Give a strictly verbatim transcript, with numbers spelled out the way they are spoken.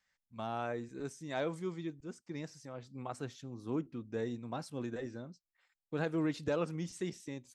Mas, assim, aí eu vi o vídeo das crianças, assim, eu acho que no máximo elas tinham uns oito, dez, no máximo ali dez anos. Quando eu vi o rate delas, mil e seiscentos.